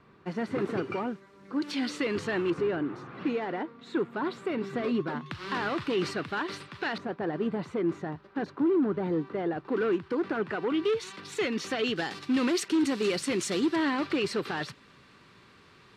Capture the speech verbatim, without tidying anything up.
Casa sense alcohol, cotxes sense emissions. I ara, sofàs sense I V A. A OK Sofàs, passa't a la vida sense. Escull model, tela, color i tot el que vulguis sense I V A. Només quinze dies sense I V A a OK Sofàs.